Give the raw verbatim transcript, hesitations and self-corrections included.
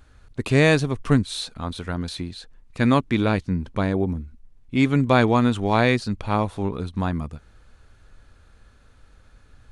"The cares of a prince," answered Rameses, "cannot be lightened by a woman, even by one as wise and powerful as my mother."